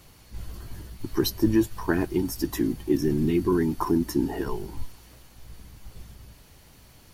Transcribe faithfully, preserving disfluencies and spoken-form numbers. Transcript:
The prestigious Pratt Institute is in neighboring Clinton Hill.